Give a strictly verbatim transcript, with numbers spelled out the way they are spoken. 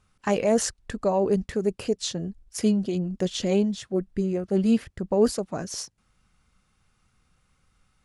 I asked to go into the kitchen, thinking the change would be a relief to both of us.